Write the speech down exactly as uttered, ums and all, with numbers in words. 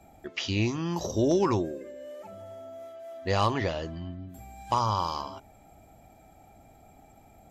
平葫芦，良人把